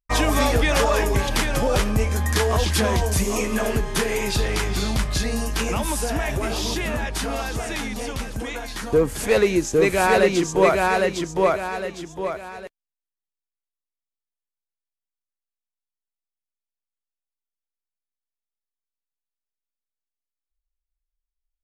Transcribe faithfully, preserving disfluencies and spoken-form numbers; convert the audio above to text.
You gon' get away. Boy, nigga go strong. ten on the dash. Blue jean inside. I'ma smack the shit out you when I see you too, bitch. The affiliates, nigga, holla at your boy. Nigga, holla at your boy. Nigga, holla at your boy.